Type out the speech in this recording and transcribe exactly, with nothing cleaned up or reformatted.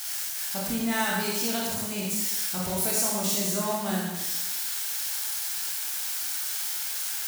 הפינה ויקיר התוכנית, הפרופסור משה זורמן.